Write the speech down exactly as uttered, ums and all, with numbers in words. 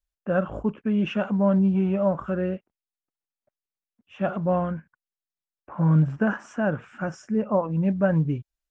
در خطبه شعبانیه آخر شعبان پانزده سر فصل آیین بندی